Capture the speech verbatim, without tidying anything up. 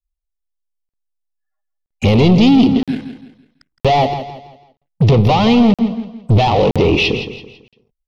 And indeed, that divine validation